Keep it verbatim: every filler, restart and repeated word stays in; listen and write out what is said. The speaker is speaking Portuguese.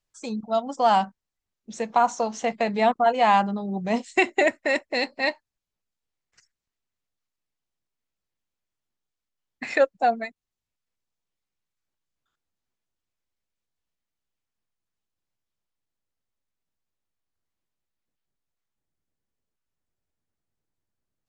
Sim, vamos lá. Você passou, você foi bem avaliado no Uber. Eu também.